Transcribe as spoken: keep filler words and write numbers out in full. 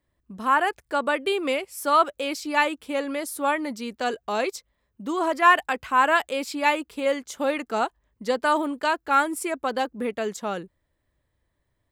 भारत कबड्डीमे सब एशियाई खेलमे स्वर्ण जीतल अछि, दू हजार अठारह एशियाई खेल छोड़ि कऽ जतय हुनका कांस्य पदक भेटल छल।